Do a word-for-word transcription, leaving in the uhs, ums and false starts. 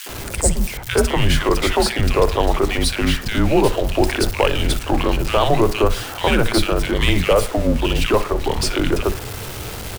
Ezt a műsort a sokszínű tartalmakat népszerűsítő Vodafone Podcast Pioneers programja támogatta, aminek köszönhetően még átfogóban és gyakrabban beszélgetett.